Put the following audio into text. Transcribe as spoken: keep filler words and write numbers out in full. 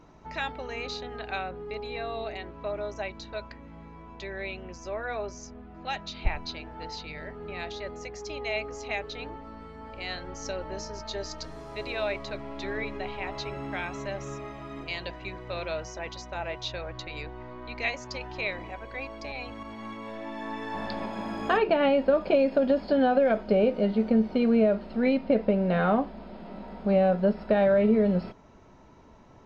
compilation of video and photos I took during Zorro's clutch hatching this year. Yeah, she had sixteen eggs hatching, and so this is just video I took during the hatching process and a few photos, so I just thought I'd show it to you. You guys take care. Have a great day. Hi guys. Okay, so just another update. As you can see, we have three pipping now. We have this guy right here in the